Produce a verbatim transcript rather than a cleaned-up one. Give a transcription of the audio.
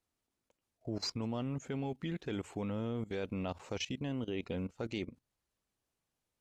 Rufnummern für Mobiltelefone werden nach verschiedenen Regeln vergeben.